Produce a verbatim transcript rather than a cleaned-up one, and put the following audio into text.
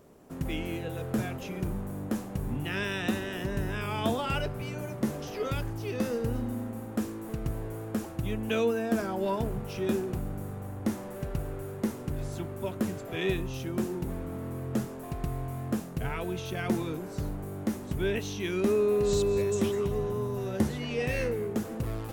Feel about you now. What a beautiful structure. You know that I want you. You're so fucking special. I wish I was special. Special.